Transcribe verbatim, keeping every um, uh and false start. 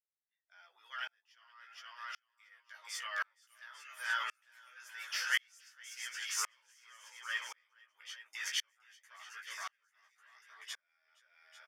Uh, we learned that John, John, and Battlestar found them because they traced Sam to Dro right away, which is property, which uh,